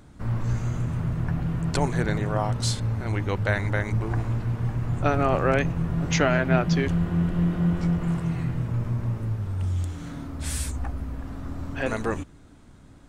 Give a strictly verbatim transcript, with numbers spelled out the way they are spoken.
Don't hit any rocks, and we go bang, bang, boom. I know it, right? I'm trying not to. Remember,